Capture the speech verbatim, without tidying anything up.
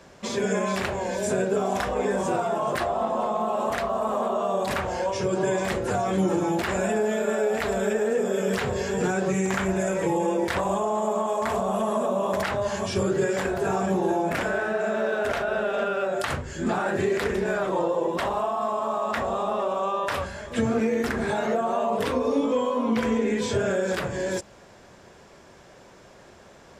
صدای زبان شده تمومه مدینه بلقا شده تمومه مدینه بلقا تو این حیات